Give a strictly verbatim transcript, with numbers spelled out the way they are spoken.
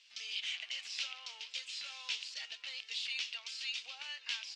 me, and it's so, it's so sad to think that she don't see what I see.